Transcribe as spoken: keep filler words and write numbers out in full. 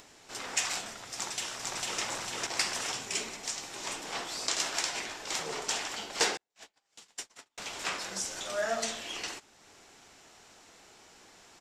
Twist that around.